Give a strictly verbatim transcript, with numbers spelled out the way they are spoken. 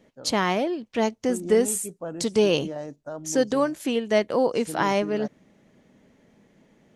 Child, practice this today. So don't feel that, oh, if I will